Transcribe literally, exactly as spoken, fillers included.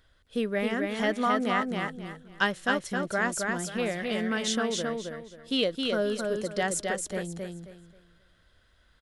He ran, he ran headlong, headlong at me. I felt, I felt him grasp my hair and my shoulders. He had he closed, closed with a desperate, desperate thing. thing.